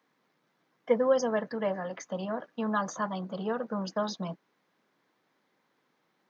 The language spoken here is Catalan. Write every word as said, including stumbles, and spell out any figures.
Té dues obertures a l'exterior i una alçada interior d'uns dos metres.